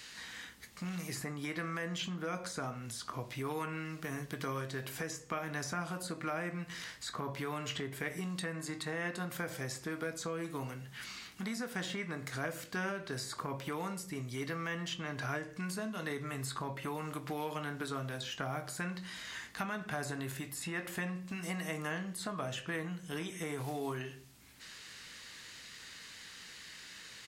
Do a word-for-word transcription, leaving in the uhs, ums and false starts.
Ist in jedem Menschen wirksam. Skorpion bedeutet, fest bei einer Sache zu bleiben. Skorpion steht für Intensität und für feste Überzeugungen. Und diese verschiedenen Kräfte des Skorpions, die in jedem Menschen enthalten sind und eben in Skorpiongeborenen besonders stark sind, kann man personifiziert finden in Engeln, zum Beispiel in Riehol.